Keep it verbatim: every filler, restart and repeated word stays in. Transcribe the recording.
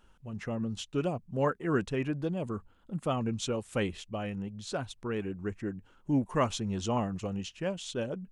Moncharmin stood up, more irritated than ever, and found himself faced by an exasperated Richard, who, crossing his arms on his chest, said,